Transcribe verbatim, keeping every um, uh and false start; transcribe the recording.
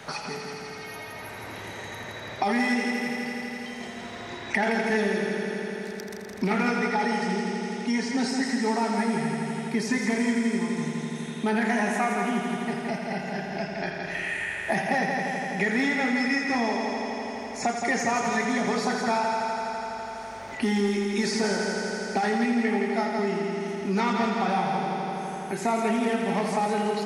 अभी कह रहे थे नडर जी कि इसमें सिख जोड़ा नहीं है, कि सिख गरीब नहीं होते। मैंने कहा ऐसा नहीं गरीब अमीरी तो सबके साथ लगी। हो सकता कि इस टाइमिंग में उनका कोई ना बन पाया हो, ऐसा नहीं है। बहुत सारे लोग